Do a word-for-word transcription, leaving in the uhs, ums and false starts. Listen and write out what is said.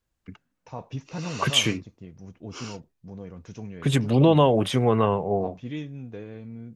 다 비슷한 형 많아. 그치. 솔직히 무, 오징어, 문어 이런 두 종류의 그치, 그 문어나 족발이 오징어나, 다 어, 비린내